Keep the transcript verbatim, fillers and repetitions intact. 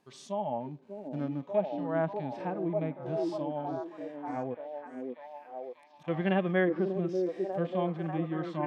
song, and then the question we're asking is, how do we make this song our? So if you're going to have a Merry Christmas, first song's going to be your song.